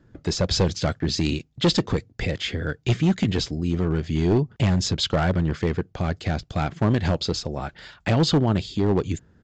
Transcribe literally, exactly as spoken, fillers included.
This episode's Doctor Z. Just a quick pitch here. If you can just leave a review and subscribe on your favorite podcast platform, it helps us a lot. I also want to hear what you